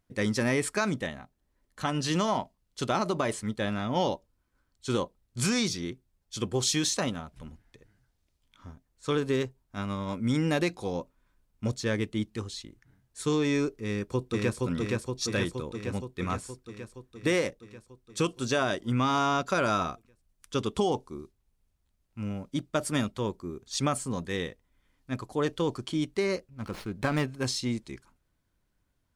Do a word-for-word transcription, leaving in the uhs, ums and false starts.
たらいいんじゃないですかみたいな感じの、ちょっとアドバイスみたいなのを、ちょっと随時、ちょっと募集したいなと思って。はい。それで、あのー、みんなでこう、持ち上げていってほしい。そういう、えー、ポッドキャストにしたいと思ってます。で、ちょっとじゃあ今から、ちょっとトーク、もう一発目のトークしますので、なんかこれトーク聞いて、なんかそういうダメ出しというか、